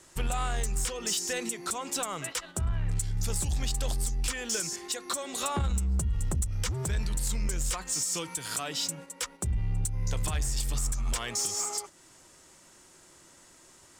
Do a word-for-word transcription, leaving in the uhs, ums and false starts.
Line soll ich denn hier kontern? Versuch mich doch zu killen, ja komm ran. Wenn du zu mir sagst, es sollte reichen, da weiß ich, was gemeint ist.